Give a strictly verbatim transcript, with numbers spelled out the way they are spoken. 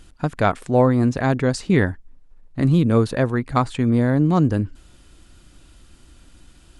I've got Florian's address here, and he knows every costumier in London.